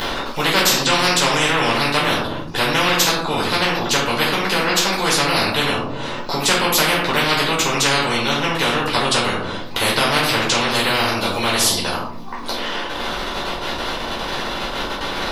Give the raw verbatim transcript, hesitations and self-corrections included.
우리가 진정한 정의를 원한다면 변명을 찾고 현행국제법의 흠결을 참고해서는 안 되며 국제법상에 불행하게도 존재하고 있는 흠결을 바로잡을 대담한 결정을 내려야 한다고 말했습니다.